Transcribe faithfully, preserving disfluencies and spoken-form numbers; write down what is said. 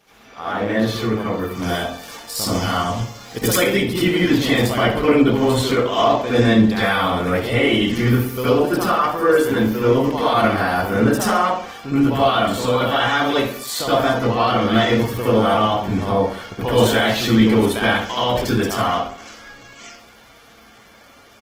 I managed to recover from that somehow. It's like they give you the chance by putting the poster up and then down. Like, hey, do the fill up the top first and then fill up the bottom half, and then the top and then the bottom. So if I have like stuff at the bottom, I'm not able to fill that up until the poster actually goes back up to the top.